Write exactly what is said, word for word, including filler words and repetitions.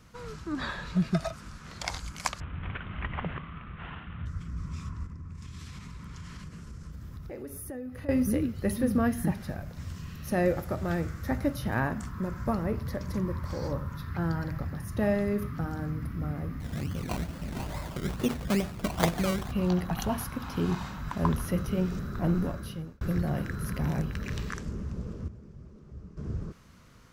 It was so cosy. This was my setup. So I've got my Trekker chair, my bike tucked in the porch, and I've got my stove and my candle on. And I'm making a flask of tea and sitting and watching the night sky.